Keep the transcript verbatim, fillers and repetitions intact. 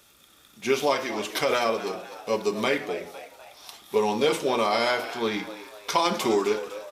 just like it was cut out of the, of the maple. But on this one, I actually contoured it